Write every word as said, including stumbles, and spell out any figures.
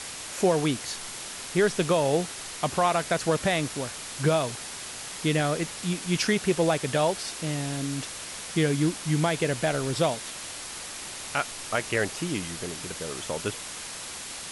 four weeks. Here's the goal, a product that's worth paying for. Go. You know, it, you, you treat people like adults, and, you know, you, you might get a better result. I, I guarantee you you're going to get a better result. This